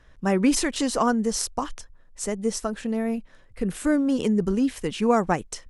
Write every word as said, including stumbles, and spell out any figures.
"My researches on this spot," said this functionary, "confirm me in the belief that you are right.